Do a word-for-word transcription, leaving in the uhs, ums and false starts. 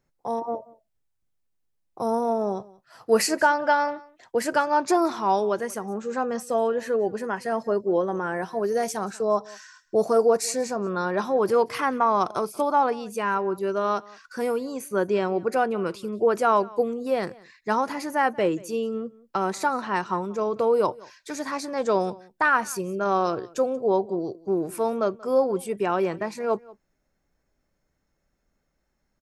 哦哦，我是刚刚，我是刚刚正好我在小红书上面搜，就是我不是马上要回国了嘛，然后我就在想说，我回国吃什么呢？然后我就看到了，呃，搜到了一家我觉得很有意思的店，我不知道你有没有听过，叫宫宴。然后它是在北京、呃上海、杭州都有，就是它是那种大型的中国古古风的歌舞剧表演，但是又